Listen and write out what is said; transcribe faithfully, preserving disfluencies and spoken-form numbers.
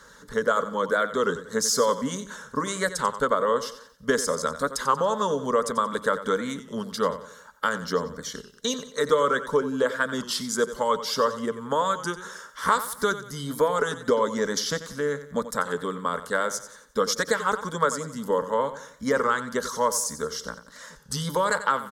پدر مادر داره حسابی روی یه تپه براش بسازن تا تمام امورات مملکت داری اونجا انجام بشه. این اداره کل همه چیز پادشاهی ماد هفت تا دیوار دایره شکل متحدالمرکز داشته که هر کدوم از این دیوارها یه رنگ خاصی داشتن. دیوار